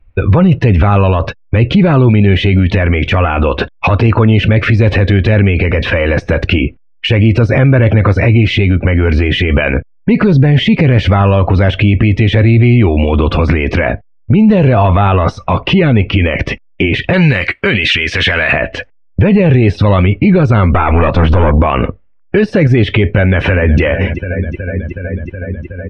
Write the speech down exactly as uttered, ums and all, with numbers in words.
Van itt egy vállalat, mely kiváló minőségű termékcsaládot, hatékony és megfizethető termékeket fejlesztett ki. Segít az embereknek az egészségük megőrzésében, miközben sikeres vállalkozás kiépítése révén jó módot hoz létre. Mindenre a válasz a Kiani Kinect, és ennek ön is részese lehet. Vegyen részt valami igazán bámulatos dologban. Összegzésképpen ne feledje.